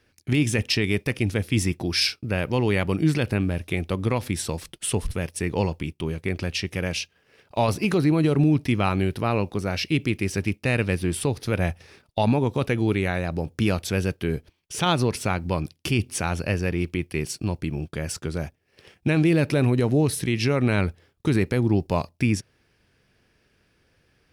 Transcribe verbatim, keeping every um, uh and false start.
Végzettségét tekintve fizikus, de valójában üzletemberként a Graphisoft szoftvercég alapítójaként lett sikeres. Az igazi magyar multivá nőtt vállalkozás építészeti tervező szoftvere a maga kategóriájában piacvezető, száz országban kétszázezer építész napi munkaeszköze. Nem véletlen, hogy a Wall Street Journal Közép-Európa tíz